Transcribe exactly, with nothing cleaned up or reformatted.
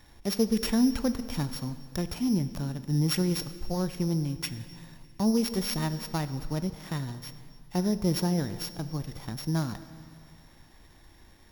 As they returned toward the castle, D'Artagnan thought of the miseries of poor human nature, always dissatisfied with what it has, ever desirous of what it has not.